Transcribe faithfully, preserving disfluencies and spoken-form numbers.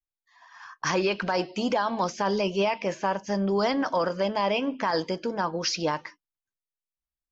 Haiek baitira Mozal Legeak ezartzen duen ordenaren kaltetu nagusiak.